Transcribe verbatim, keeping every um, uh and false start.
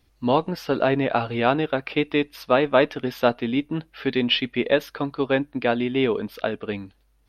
Morgen soll eine Ariane-Rakete zwei weitere Satelliten für den G P S-Konkurrenten Galileo ins All bringen.